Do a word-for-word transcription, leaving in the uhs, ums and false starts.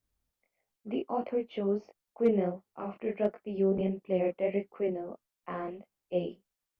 The author chose Quinnell after rugby union player Derek Quinnell and A.